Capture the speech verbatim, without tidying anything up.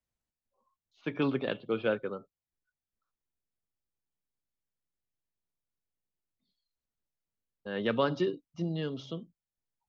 Sıkıldık artık o şarkıdan. Ee, yabancı dinliyor musun?